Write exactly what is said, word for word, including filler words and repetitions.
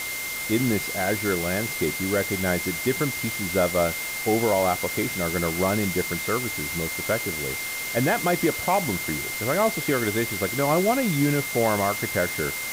in this Azure landscape, you recognize that different pieces of a overall application are going to run in different services most effectively. And that might be a problem for you. Because I also see organizations like, no, I want a uniform architecture